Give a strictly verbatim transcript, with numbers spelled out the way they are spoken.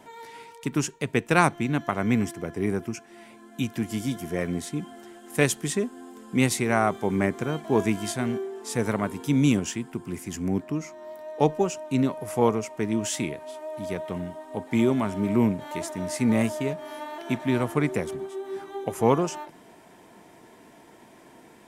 και τους επετράπει να παραμείνουν στην πατρίδα τους, η τουρκική κυβέρνηση θέσπισε μια σειρά από μέτρα που οδήγησαν σε δραματική μείωση του πληθυσμού τους, όπως είναι ο φόρος περιουσίας, για τον οποίο μας μιλούν και στην συνέχεια οι πληροφορητές μας. Ο φόρος